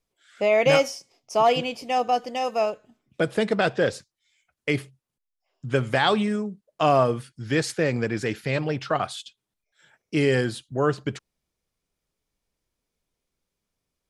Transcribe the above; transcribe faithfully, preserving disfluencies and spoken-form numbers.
There it now, is. It's all you need to know about the no vote. But think about this. A, the value of this thing that is a family trust is worth between